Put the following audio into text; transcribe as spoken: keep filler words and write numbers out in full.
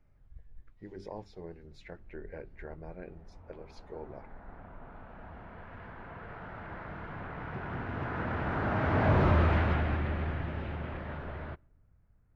He was also an instructor at Dramata e la Scuola.